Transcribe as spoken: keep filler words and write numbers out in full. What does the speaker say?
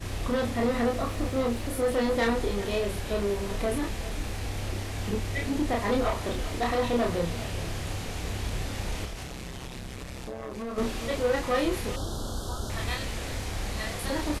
كل ما تتعلمي حاجات اكتر كل ما بتحسي مثلا انت عملتي انجاز حلو وهكذا، انت بتتعلمي اكتر، ده حاجه حلوه بجد. زي ما قلت لك كويس